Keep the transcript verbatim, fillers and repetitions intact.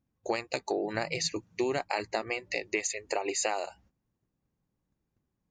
cuenta con una estructura altamente descentralizada.